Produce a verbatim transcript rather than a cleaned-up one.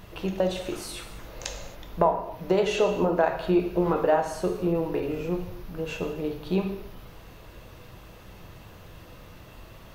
que tá difícil. Bom, deixa eu mandar aqui um abraço e um beijo. Deixa eu ver aqui.